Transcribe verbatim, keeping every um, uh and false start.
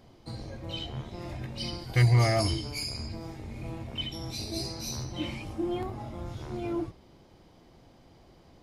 Tên Hương em. Nhiều. Nhiều.